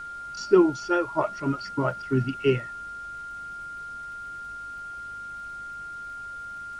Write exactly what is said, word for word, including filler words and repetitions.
still so hot from its flight through the air.